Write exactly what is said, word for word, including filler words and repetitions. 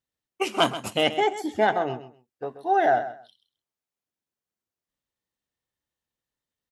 え、待って、違うん。どこや。